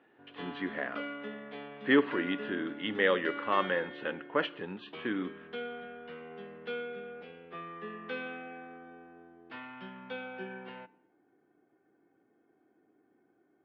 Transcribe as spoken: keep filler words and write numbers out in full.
questions you have. Feel free to email your comments and questions to